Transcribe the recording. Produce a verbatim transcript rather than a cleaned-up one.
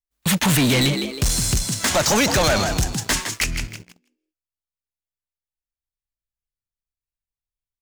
Vous pouvez y aller. Pas trop vite quand même.